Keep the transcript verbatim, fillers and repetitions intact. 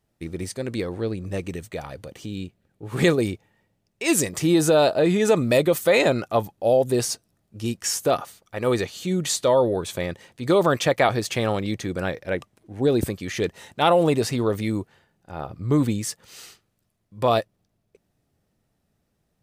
that he's going to be a really negative guy, but he really isn't. He is a, a he is a mega fan of all this geek stuff. I know he's a huge Star Wars fan. If you go over and check out his channel on YouTube, and I, and I really think you should, not only does he review uh, movies, but